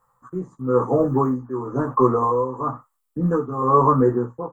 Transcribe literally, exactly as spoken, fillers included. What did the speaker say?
Prisme rhomboïdaux incolore, inodore mais de forte